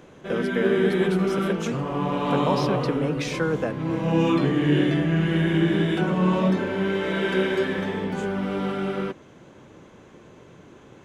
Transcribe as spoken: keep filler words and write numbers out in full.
those barriers more specifically, but also to make sure that